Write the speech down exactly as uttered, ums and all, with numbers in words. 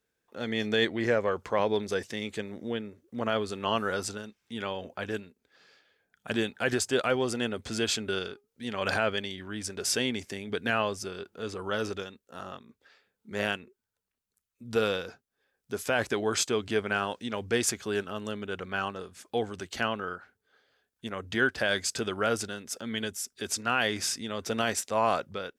I mean, they we have our problems, I think, and when when I was a non-resident, you know, I didn't I didn't I just did, I wasn't in a position to, you know, to have any reason to say anything, but now as a as a resident, um man, the the fact that we're still giving out, you know, basically an unlimited amount of over the counter, you know, deer tags to the residents. I mean, it's it's nice, you know, it's a nice thought, but